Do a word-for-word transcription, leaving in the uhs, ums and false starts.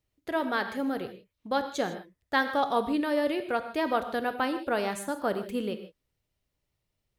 ତ୍ର ମାଧ୍ୟମରେ ବଚ୍ଚନ୍ ତାଙ୍କ ଅଭିନୟରେ ପ୍ରତ୍ୟାବର୍ତ୍ତନ ପାଇଁ ପ୍ରୟାସ କରିଥିଲେ ।